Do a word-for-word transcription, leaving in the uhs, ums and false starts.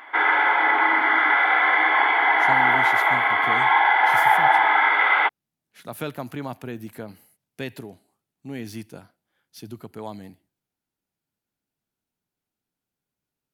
Și am venit și spun, ok, ce să facem? Și la fel ca în prima predică, Petru nu ezită să ducă pe oameni